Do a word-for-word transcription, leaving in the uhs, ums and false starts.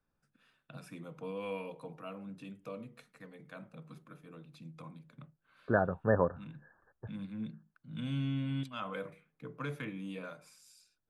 Así me puedo comprar un gin tonic que me encanta, pues prefiero el gin tonic, ¿no? Claro, mejor. Mm, ujú. Mm, a ver, ¿qué preferirías?